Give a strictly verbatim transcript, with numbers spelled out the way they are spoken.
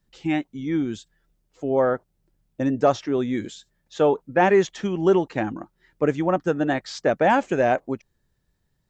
can't use for an industrial use. So that is too little camera. But if you went up to the next step after that, which